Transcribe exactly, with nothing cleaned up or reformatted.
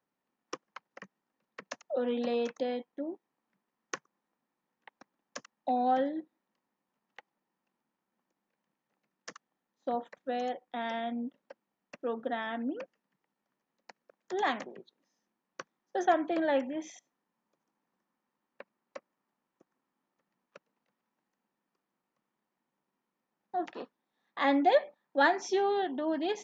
related to all software and programming languages. So something like this. Okay, and then once you do this,